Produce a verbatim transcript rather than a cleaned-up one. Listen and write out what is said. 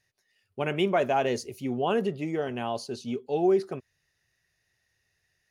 What I mean by that is if you wanted to do your analysis, you always come